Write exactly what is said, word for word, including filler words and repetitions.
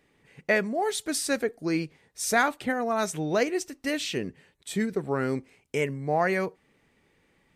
And more specifically, South Carolina's latest addition to the room in Mario